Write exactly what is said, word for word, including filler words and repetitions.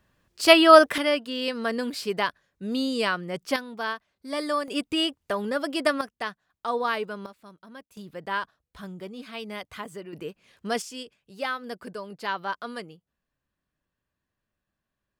ꯆꯌꯣꯜ ꯈꯔꯒꯤ ꯃꯅꯨꯡꯁꯤꯗ ꯃꯤ ꯌꯥꯝꯅ ꯆꯪꯕ ꯂꯂꯣꯟ ꯏꯇꯤꯛ ꯇꯧꯅꯕꯒꯤꯗꯃꯛꯇ ꯑꯋꯥꯏꯕ ꯃꯐꯝ ꯑꯃ ꯊꯤꯕꯗ ꯐꯪꯒꯅꯤ ꯍꯥꯏꯅ ꯊꯥꯖꯔꯨꯗꯦ꯫ ꯃꯁꯤ ꯌꯥꯝꯅ ꯈꯨꯗꯣꯡꯆꯥꯕ ꯑꯃꯅꯤ꯫